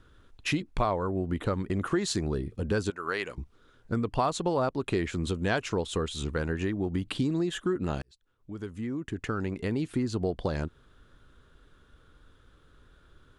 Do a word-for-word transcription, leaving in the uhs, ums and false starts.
Cheap power will become increasingly a desideratum, and the possible applications of natural sources of energy will be keenly scrutinized with a view to turning any feasible plant